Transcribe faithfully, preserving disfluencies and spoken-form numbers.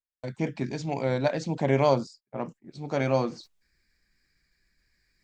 كيركز اسمه، آه لا اسمه كاريراز، يا رب اسمه كاريراز.